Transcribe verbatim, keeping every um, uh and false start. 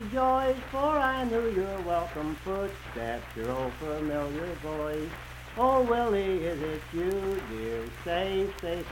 Joys, for I knew your welcome footsteps, your old familiar voice. Oh, Willie, is it you, dear? Safe, safe.